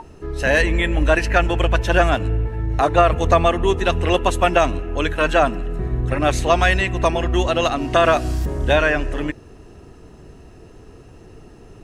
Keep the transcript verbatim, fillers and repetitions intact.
Saya ingin menggariskan beberapa cadangan agar Kota Marudu tidak terlepas pandang oleh kerajaan, kerana selama ini Kota Marudu adalah antara daerah yang termiskin.